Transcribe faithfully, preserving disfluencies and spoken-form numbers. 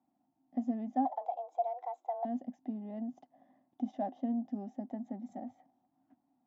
As a result of the incident, customers experienced disruption to certain services.